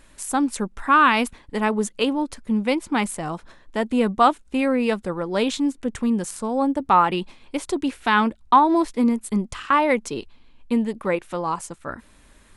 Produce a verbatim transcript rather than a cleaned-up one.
some surprise that I was able to convince myself that the above theory of the relations between the soul and the body is to be found almost in its entirety in the great philosopher.